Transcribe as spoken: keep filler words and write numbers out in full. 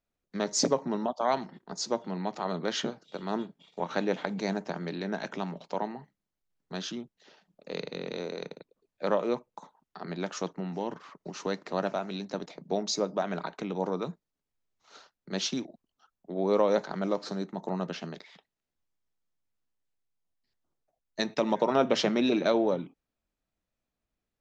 ما تسيبك من المطعم، ما تسيبك من المطعم يا باشا، تمام، واخلي الحاجة هنا تعمل لنا أكلة محترمة. ماشي. آه، ايه رأيك؟ اعمل لك شوية ممبار وشوية كوارع بقى من اللي انت بتحبهم، سيبك بقى من العك اللي بره ده. ماشي. وايه رأيك اعمل لك صينية مكرونة بشاميل؟ انت المكرونة البشاميل الاول.